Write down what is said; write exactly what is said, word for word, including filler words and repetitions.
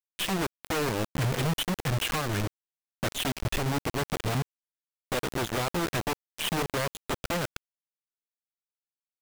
She was pale and innocent and charming as she continued to look at him, but it was rather as if she had lost her breath.